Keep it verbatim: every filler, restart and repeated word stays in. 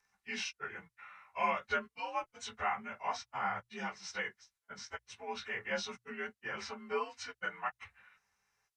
i Syrien. Og da mødrene til børnene også er, de har altså stats, statsborgerskab, ja, så følger de altså med til Danmark.